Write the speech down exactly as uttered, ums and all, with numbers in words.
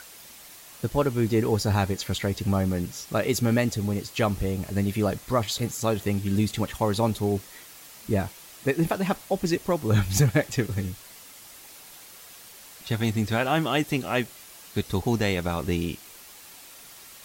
The Podoboo did also have its frustrating moments, like its momentum when it's jumping, and then if you like brush against the side of things, you lose too much horizontal. Yeah, in fact, they have opposite problems effectively. Do you have anything to add? I'm, I think I could talk all day about the